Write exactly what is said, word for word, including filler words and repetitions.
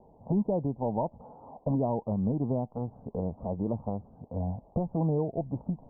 Vind jij dit wel wat om jouw uh, medewerkers, uh, vrijwilligers, uh, personeel op de fiets